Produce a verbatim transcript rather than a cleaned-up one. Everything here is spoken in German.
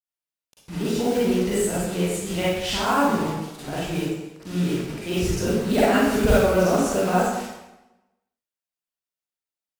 nicht unbedingt ist, dass die jetzt direkt schaden, zum Beispiel die Krebs irgendwie anfüttern oder sonst was,